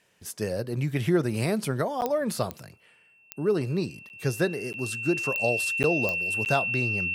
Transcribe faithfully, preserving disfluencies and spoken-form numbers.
instead, and you could hear the answer and go, oh, I learned something. Really neat, because then it was good for all skill levels without being